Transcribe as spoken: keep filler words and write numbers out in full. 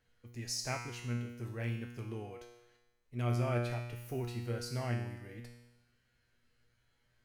of the establishment of the reign of the Lord. In Isaiah chapter forty verse nine we read,